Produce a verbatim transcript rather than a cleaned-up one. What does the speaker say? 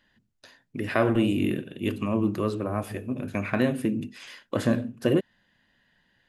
بيحاولوا ي- يقنعوه بالجواز بالعافية، لكن حاليا في الج- عشان تقريبا